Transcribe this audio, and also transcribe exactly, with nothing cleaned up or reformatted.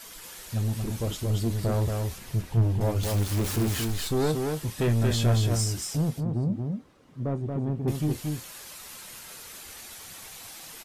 É uma proposta musical com vozes de Cruz Pessoa. O tema chama-se basicamente aqui.